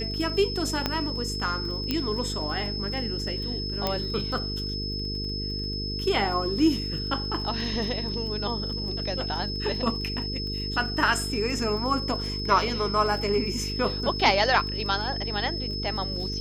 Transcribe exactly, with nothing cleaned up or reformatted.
Chi ha vinto Sanremo quest'anno? Io non lo so, eh, magari lo sai tu, però Olly. Io... Chi è Olly? È uno, un cantante. Ok, fantastico, io sono molto... No, io non ho la televisione. Ok, allora rimane... rimanendo in tema musica,